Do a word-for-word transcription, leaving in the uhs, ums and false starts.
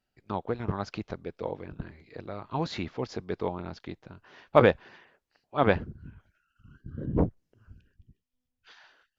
No, quella non l'ha scritta Beethoven. È la- Oh sì, forse Beethoven l'ha scritta. Vabbè, vabbè.